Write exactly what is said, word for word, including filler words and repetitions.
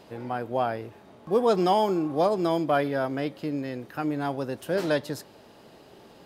and my wife. We were known, well known by uh, making and coming out with the tres leches.